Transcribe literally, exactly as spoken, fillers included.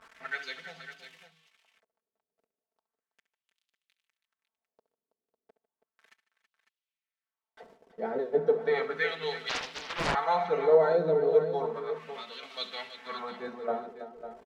حاجات زي كده حاجات زي كده يعني انت بت- بتاخده العناصر اللي هو عايزها من غير تربه، من غير ما تقعد ما تزرع